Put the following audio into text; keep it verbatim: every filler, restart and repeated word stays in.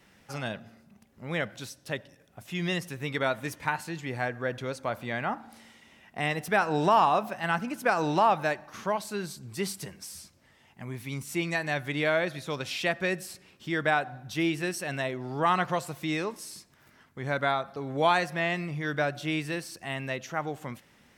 Isn't it? I'm going to just take a few minutes to think about this passage we had read to us by Fiona. And it's about love, and I think it's about love that crosses distance. And we've been seeing that in our videos. We saw the shepherds hear about Jesus, and they run across the fields. We heard about the wise men hear about Jesus, and they travel from